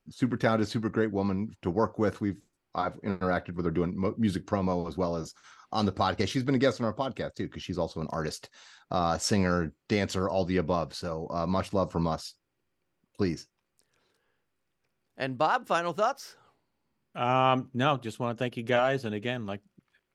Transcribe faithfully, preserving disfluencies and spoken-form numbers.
super talented, super great woman to work with. We've I've interacted with her doing mo- music promo as well as on the podcast. She's been a guest on our podcast too, because she's also an artist, uh, singer, dancer, all the above. So uh, much love from us, please. And Bob, final thoughts? Um, no, just want to thank you guys. And again, like